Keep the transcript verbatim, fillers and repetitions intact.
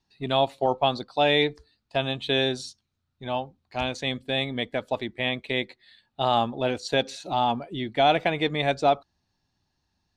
you know, four pounds of clay, ten inches, you know, kind of the same thing. Make that fluffy pancake, um, let it sit. Um, you got to kind of give me a heads up.